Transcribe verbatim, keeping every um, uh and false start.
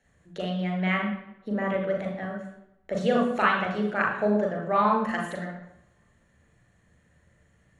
"Gang, young man," he muttered with an oath, "but you'll find that you've got hold of the wrong customer."